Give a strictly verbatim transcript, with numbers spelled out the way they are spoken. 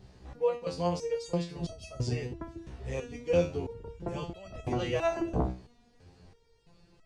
Agora, com as novas ligações que nós vamos fazer, é, ligando é, Antônia Vila Yara,